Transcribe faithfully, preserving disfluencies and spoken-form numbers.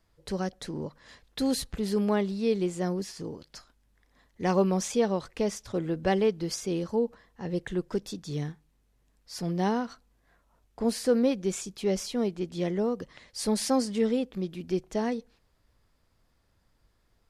tour à tour, tous plus ou moins liés les uns aux autres. La romancière orchestre le ballet de ses héros avec le quotidien. Son art, consommer des situations et des dialogues, son sens du rythme et du détail,